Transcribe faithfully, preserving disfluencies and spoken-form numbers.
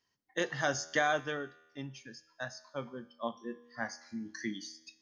It has gathered interest as coverage of it has increased.